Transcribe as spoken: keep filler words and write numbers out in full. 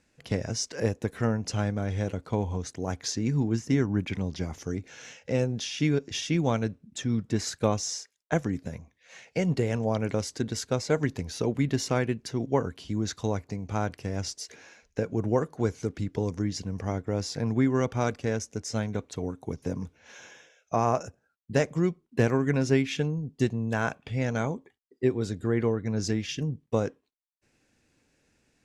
Cast. At the current time, I had a co-host, Lexi, who was the original Jeffrey, and she she wanted to discuss everything. And Dan wanted us to discuss everything, so we decided to work. He was collecting podcasts that would work with the people of Reason and Progress, and we were a podcast that signed up to work with them. Uh, that group, that organization did not pan out. It was a great organization, but